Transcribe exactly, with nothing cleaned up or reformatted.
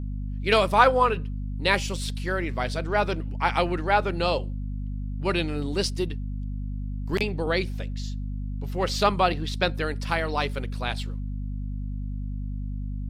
You know, if I wanted national security advice, I'd rather, I, I would rather know what an enlisted Green Beret thinks before somebody who spent their entire life in a classroom.